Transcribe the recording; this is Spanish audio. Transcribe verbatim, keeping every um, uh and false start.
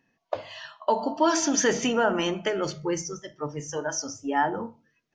Ocupó sucesivamente los puestos de profesor asociado,